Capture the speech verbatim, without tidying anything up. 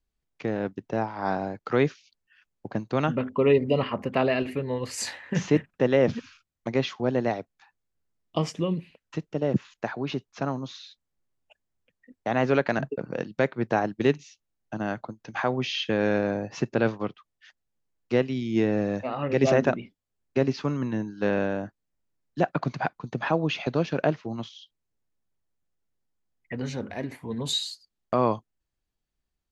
بتاع كرويف وكانتونا. باك ده انا حطيت عليه ألفين ونص. ستة آلاف ما جاش ولا لاعب. اصلا ستة آلاف تحويشة سنة ونص. يعني عايز اقول لك انا الباك بتاع البليدز انا كنت محوش آه، ستة آلاف برضو. جالي آه، يا جالي ارجع ساعتها دي. جالي سون من ال لا كنت بح... كنت محوش حداشر ألف ونص. حداشر ألف ونص. اه